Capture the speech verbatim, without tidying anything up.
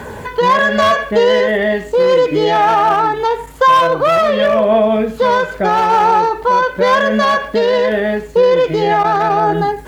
Тернати сірдя над Савгою соска, попернати сірдя над